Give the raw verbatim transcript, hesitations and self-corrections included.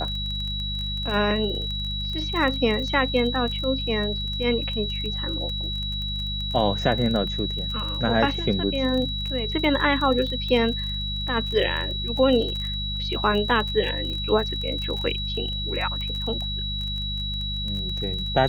嗯，是夏天，夏天到秋天之间你可以去采蘑菇。哦，夏天到秋天，嗯，那还挺不错。我发现这边对这边的爱好就是偏大自然，如果你不喜欢大自然，你住在这边就会挺无聊、挺痛苦的。嗯，对，大